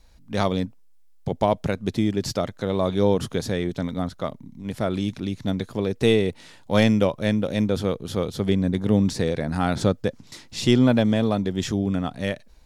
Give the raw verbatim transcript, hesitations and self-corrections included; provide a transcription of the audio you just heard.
det har väl inte på pappret betydligt starkare lag i år skulle jag säga, utan ganska ungefär lik, liknande kvalitet, och ändå, ändå, ändå så, så, så vinner det grundserien här, så att det, skillnaden mellan divisionerna är